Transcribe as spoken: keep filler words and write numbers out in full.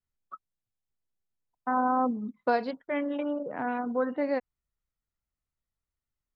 budget friendly বলতে গেলে